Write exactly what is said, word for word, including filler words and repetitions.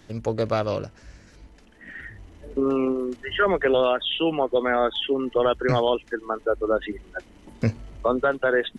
in poche parole. Mm, diciamo che lo assumo come ho assunto la prima volta il mandato da sindaco, con tanta res-